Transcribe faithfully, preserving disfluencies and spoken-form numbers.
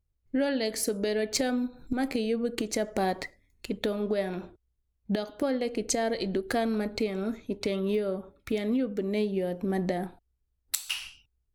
Rolex obedo cam ma kiyubo ki capat ki tong gweno, dok polle kicato i dukan matino iteng yo pien yubone yot mada.